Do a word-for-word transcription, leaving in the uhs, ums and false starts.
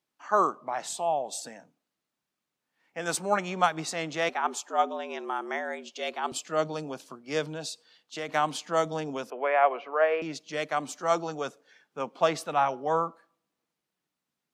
hurt by Saul's sin. And this morning you might be saying, Jake, I'm struggling in my marriage. Jake, I'm struggling with forgiveness. Jake, I'm struggling with the way I was raised. Jake, I'm struggling with the place that I work.